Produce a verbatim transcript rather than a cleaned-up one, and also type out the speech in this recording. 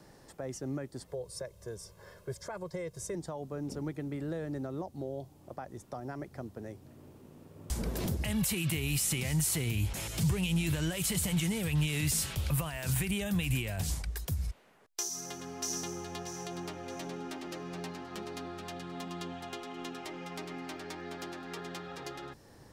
space and motorsport sectors. We've travelled here to Saint Albans and we're going to be learning a lot more about this dynamic company. M T D C N C, bringing you the latest engineering news via video media.